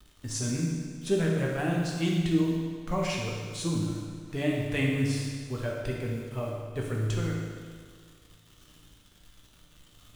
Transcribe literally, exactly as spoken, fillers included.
Sun should have advanced into Prussia sooner, then things would have taken a different turn.